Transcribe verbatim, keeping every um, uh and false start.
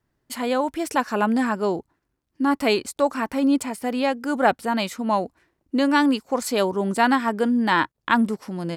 सायाव फेस्ला खालामनो हागौ, नाथाय स्ट'क हाथाइनि थासारिया गोब्राब जानाय समाव नों आंनि खरसायाव रंजानो हागोन होन्ना आं दुखु मोनो।